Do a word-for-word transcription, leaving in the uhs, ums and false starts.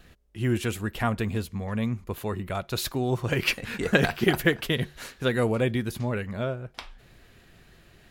he was just recounting his morning before he got to school. Like, yeah. like it became, he's like, oh, what'd I do this morning? Uh,